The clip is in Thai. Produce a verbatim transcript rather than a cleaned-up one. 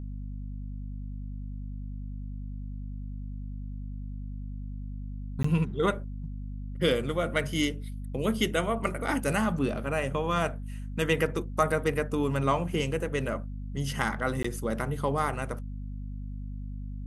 หรือว่าเออหรือว่าบางทีผมก็คิดนะว่ามันก็อาจจะน่าเบื่อก็ได้เพราะว่าในเป็นการ์ตูนตอนการเป็นการ์ตูนมันร้องเพลงก็จะเป็นแบบมีฉากอะไรสวยตามที่เขาวาดนะแต่